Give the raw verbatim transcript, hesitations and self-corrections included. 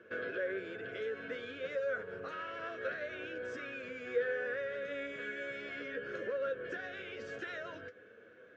Late in the year of eighty-eight, well, the day still